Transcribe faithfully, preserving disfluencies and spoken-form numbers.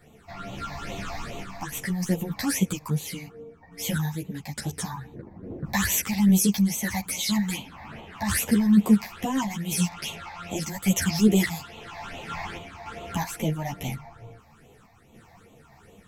Parce que nous avons tous été conçus sur un rythme à quatre temps. Parce que la musique ne s'arrête jamais. Parce que l'on ne coupe pas à la musique. Elle doit être libérée. Parce qu'elle vaut la peine.